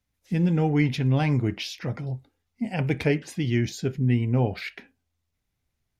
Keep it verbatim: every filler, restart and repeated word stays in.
In the Norwegian language struggle, it advocates the use of nynorsk.